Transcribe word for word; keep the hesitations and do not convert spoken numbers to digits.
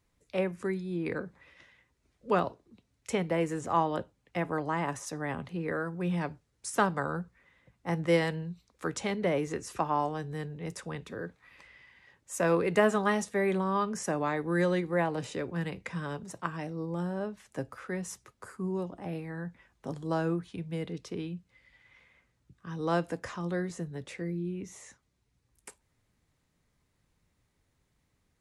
every year. Well, ten days is all it ever lasts around here. We have summer, and then for ten days it's fall, and then it's winter. So it doesn't last very long, so I really relish it when it comes. I love the crisp, cool air, the low humidity. I love the colors in the trees.